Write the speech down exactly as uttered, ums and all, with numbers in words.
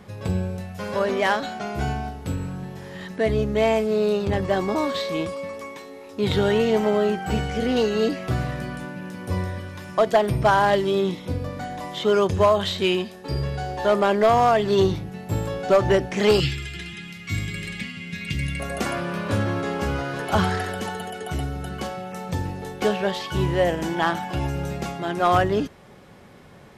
Olhar perimeni na damosi, izoimu ipikri, όταν πάλι σου ρουπώσει το Μανώλη το μπεκρί. Αχ, ποιος μας κυβερνά, Μανώλη?